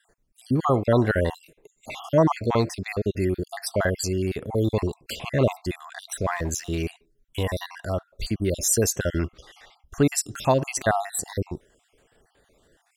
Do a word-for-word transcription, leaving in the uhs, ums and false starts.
you are wondering, how am I going to be able to do X, Y, or Z, or even can I do X, Y, and Z in a P B S system, please call these guys and